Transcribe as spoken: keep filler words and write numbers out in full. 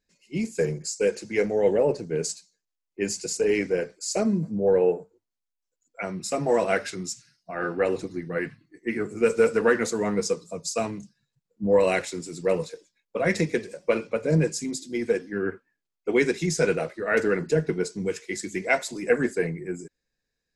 he thinks that to be a moral relativist is to say that some moral, um, some moral actions are relatively right. You know, the, the, the rightness or wrongness of, of some moral actions is relative. But I take it, but but then it seems to me that you're, the way that he set it up, you're either an objectivist, in which case you think absolutely everything is